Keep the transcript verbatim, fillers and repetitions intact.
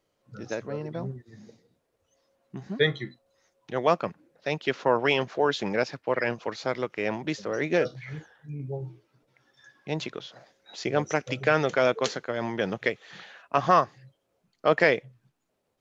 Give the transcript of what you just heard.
Does that ring any bell? Mm-hmm. Thank you. You're welcome. Thank you for reinforcing. Gracias por reforzar lo que hemos visto. Very good. Bien, chicos. Sigan practicando cada cosa que vayamos viendo. Ok. Ajá. Ok.